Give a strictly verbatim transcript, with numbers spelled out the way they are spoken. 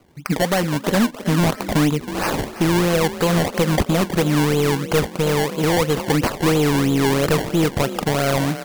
глобальный тренд в маркетинге. И то, на что мы смотрим, и то, что и в том числе и Россия так